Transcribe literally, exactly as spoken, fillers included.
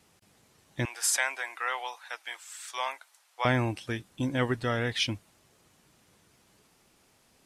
And the sand and gravel had been flung violently in every direction.